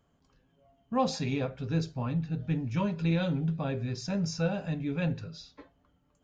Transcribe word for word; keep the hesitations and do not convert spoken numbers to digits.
Rossi up to this point had been jointly owned by Vicenza and Juventus.